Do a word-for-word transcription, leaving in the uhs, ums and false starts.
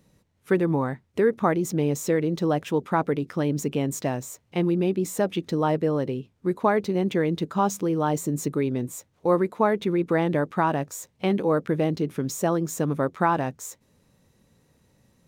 Furthermore, third parties may assert intellectual property claims against us, and we may be subject to liability, required to enter into costly license agreements, or required to rebrand our products and/or prevented from selling some of our products.